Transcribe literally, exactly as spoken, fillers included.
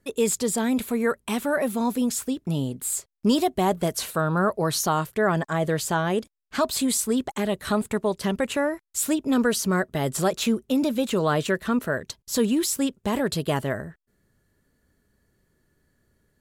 is designed for your ever-evolving sleep needs. Need a bed that's firmer or softer on either side? Helps you sleep at a comfortable temperature? Sleep Number Smart Beds let you individualize your comfort, so you sleep better together.